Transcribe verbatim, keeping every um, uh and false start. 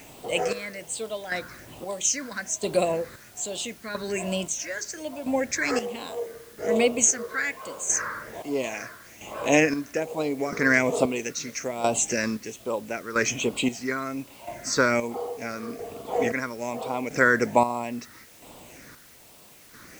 again, it's sort of like where she wants to go, so she probably needs just a little bit more training, huh? Or maybe some practice. Yeah, and definitely walking around with somebody that you trust and just build that relationship. She's young, so um, you're going to have a long time with her to bond.